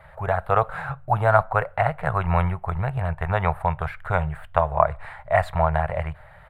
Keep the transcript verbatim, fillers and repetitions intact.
kurátorok. Ugyanakkor el kell, hogy mondjuk, hogy megjelent egy nagyon fontos könyv tavaly Eszmolnár Erik